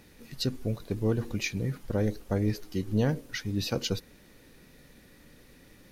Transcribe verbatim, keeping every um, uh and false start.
Эти пункты были включены в проект повестки дня шестьдесят шестого заседания.